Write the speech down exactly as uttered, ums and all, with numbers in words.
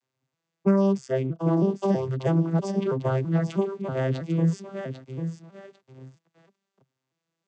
We're all saying, all, all the Democrats and Joe Biden are totally bad.